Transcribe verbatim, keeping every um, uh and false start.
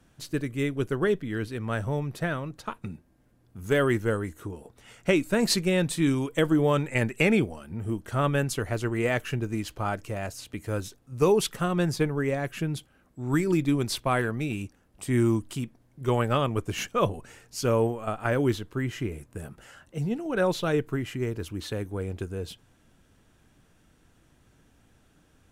Did a gig with the Rapiers in my hometown, Taunton. Very, very cool. Hey, thanks again to everyone and anyone who comments or has a reaction to these podcasts, because those comments and reactions really do inspire me to keep going on with the show. So uh, I always appreciate them. And you know what else I appreciate as we segue into this?